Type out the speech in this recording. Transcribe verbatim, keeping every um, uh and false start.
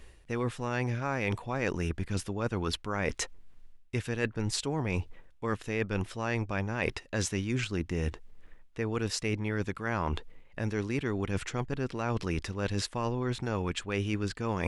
They were flying high and quietly because the weather was bright. If it had been stormy, or if they had been flying by night, as they usually did, they would have stayed nearer the ground, and their leader would have trumpeted loudly to let his followers know which way he was going.